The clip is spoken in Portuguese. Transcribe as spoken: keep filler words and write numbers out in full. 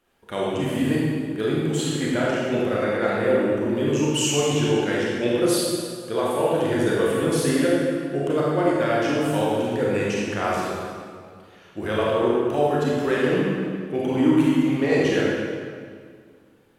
local onde vivem, pela impossibilidade de comprar a granel ou por menos opções de locais de compras, pela falta de reserva financeira ou pela qualidade ou falta de internet em casa. O relatório Poverty Premium concluiu que, em média,